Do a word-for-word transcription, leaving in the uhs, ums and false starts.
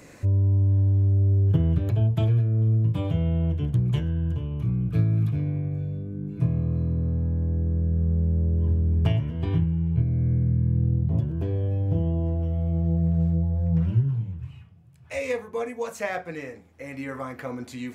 Hey everybody, what's happening? Andy Irvine coming to you